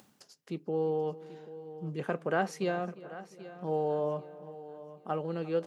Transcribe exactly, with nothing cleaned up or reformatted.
tipo viajar por Asia o alguno que otro